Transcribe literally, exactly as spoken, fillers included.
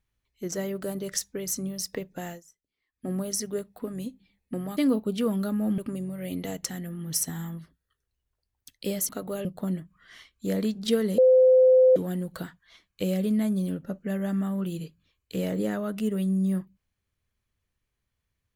eza Uganda Express Newspapers mu mwezi gw'ekkumi mu mwaka singa okugiwongamu ekumi mu lwenda ataano mu musanvu. Eyasooka gwa Lukono yali Jole Wanuka eyali nannyini olupapula lw'amawulire eyali awagirwa ennyo.